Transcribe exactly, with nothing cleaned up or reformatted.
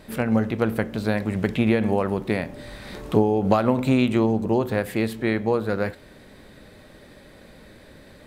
different multiple factors हैं, कुछ bacteria involve होते हैं, तो बालों की जो ग्रोथ है फेस पे बहुत ज़्यादा